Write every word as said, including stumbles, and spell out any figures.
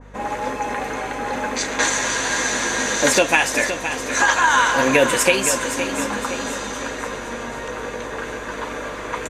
Let's go faster. Let's go faster. There we go, just case. There we go, just case.